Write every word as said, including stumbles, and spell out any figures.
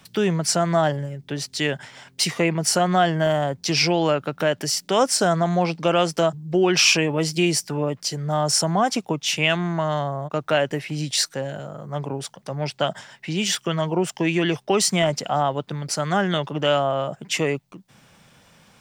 то эмоциональные. То есть э, психоэмоциональная тяжелая какая-то ситуация, она может гораздо больше воздействовать на соматику, чем э, какая-то физическая нагрузка. Потому что физическую нагрузку ее легко снять, а вот эмоциональную, когда человек